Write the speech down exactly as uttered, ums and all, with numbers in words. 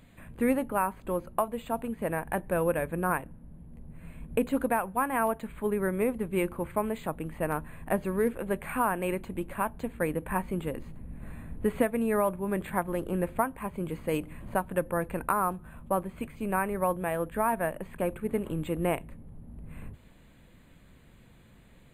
through the glass doors of the shopping centre at Burwood overnight. It took about one hour to fully remove the vehicle from the shopping centre, as the roof of the car needed to be cut to free the passengers. The seventy-year-old woman travelling in the front passenger seat suffered a broken arm, while the sixty-nine-year-old male driver escaped with an injured neck.